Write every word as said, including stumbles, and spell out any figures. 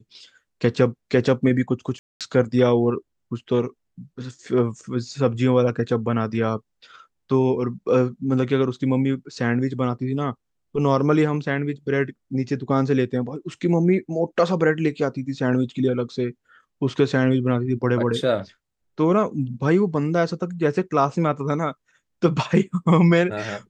Ketchup ketchup में भी कुछ कुछ मिक्स कर दिया, और कुछ तो फ- फ- सब्जियों वाला केचप बना दिया। तो और अ, मतलब कि अगर उसकी मम्मी सैंडविच बनाती थी ना, तो नॉर्मली हम सैंडविच ब्रेड नीचे दुकान से लेते हैं, भाई उसकी मम्मी मोटा सा ब्रेड लेके आती थी सैंडविच के लिए अलग से, उसके सैंडविच बनाती थी बड़े बड़े। अच्छा। तो ना भाई वो बंदा ऐसा था कि जैसे क्लास में आता था ना, तो भाई मैं हाँ हाँ।